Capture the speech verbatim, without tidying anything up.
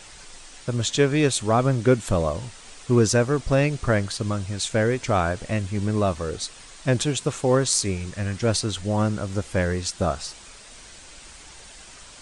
The mischievous Robin Goodfellow, who is ever playing pranks among his fairy tribe and human lovers, enters the forest scene and addresses one of the fairies thus.